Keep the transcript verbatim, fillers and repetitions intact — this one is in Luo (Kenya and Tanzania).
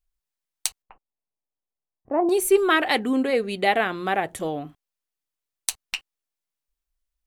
Ranyisi mar adundo e wi daram maratong'.